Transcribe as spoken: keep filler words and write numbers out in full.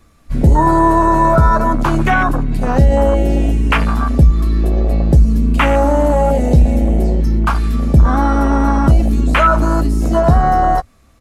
Ooh, I don't think I'm okay.